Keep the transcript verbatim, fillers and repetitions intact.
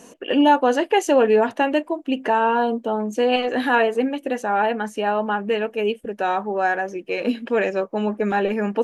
La cosa es que se volvió bastante complicada, entonces a veces me estresaba demasiado más de lo que disfrutaba jugar, así que por eso como que me alejé un poco.